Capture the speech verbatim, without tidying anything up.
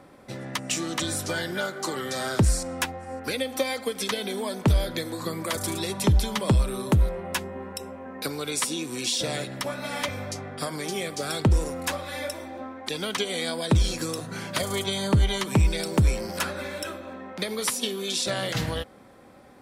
Through these binoculars, make them talk with you, then they won't talk. Then we'll congratulate you tomorrow. I'm gonna see we shine. I'm in here back book. They know they our legal. Every day we the win and win. Them go see we shine.